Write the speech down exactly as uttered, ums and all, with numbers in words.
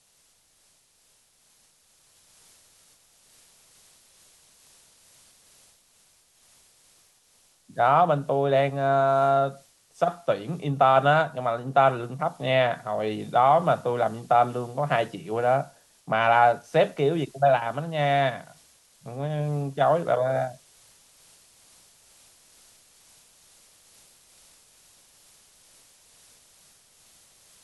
Đó, bên tôi đang uh, sắp tuyển intern á, nhưng mà intern lương thấp nha. Hồi đó mà tôi làm intern lương có hai triệu rồi đó, mà là sếp kiểu gì cũng phải làm đó nha, không có chối bà ba.